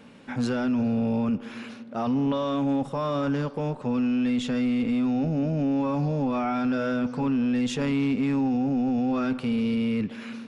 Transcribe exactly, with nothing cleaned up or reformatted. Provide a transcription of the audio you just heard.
يحزنون الله خالق كل شيء وهو على كل شيء وكيل